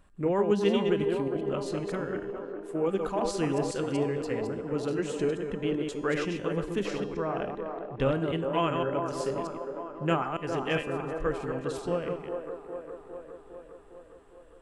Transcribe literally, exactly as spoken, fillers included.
Nor was any ridicule thus incurred, for the costliness of the entertainment was understood to be an expression of official pride, done in honor of the city, not as an effort of personal display.